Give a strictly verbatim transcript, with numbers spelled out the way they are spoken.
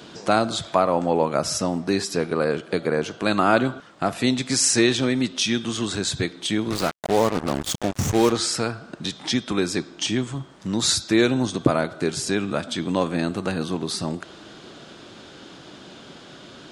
para a homologação deste egrégio plenário, a fim de que sejam emitidos os respectivos acórdãos com força de título executivo, nos termos do parágrafo terceiro do artigo noventa da Resolução